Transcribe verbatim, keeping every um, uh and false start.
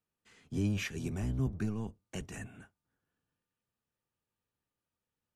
Jejíž jméno bylo Eden.